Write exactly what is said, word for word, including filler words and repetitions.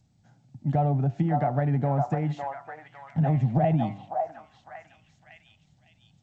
got over the fear, got ready to go on stage, and I was ready.